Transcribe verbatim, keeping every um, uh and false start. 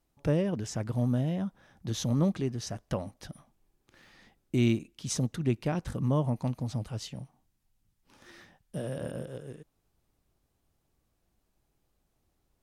père, de sa grand-mère, de son oncle et de sa tante, et qui sont tous les quatre morts en camp de concentration. Euh,